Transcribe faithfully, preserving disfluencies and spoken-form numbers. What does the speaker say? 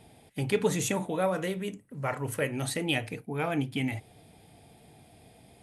¿En qué posición jugaba David Barrufet? No sé ni a qué jugaba ni quién es.